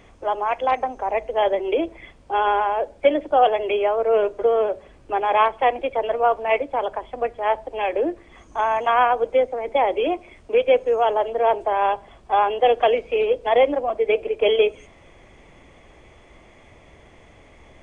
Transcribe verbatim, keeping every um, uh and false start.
ఇలా మాట్లాడడం కరెక్ట్ కాదండి. ఆ తెలుసుకోవాలండి ఎవరు. ఇప్పుడు మన రాష్ట్రానికి చంద్రబాబు నాయుడు చాలా కష్టపడి చేస్తున్నాడు. ఆ నా ఉద్దేశం అయితే అది. బీజేపీ వాళ్ళందరూ అంత అందరూ కలిసి నరేంద్ర మోదీ దగ్గరికి వెళ్ళి